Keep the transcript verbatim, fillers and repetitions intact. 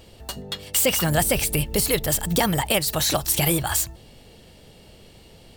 sextonhundrasextio beslutas att gamla Älvsborgs slott ska rivas.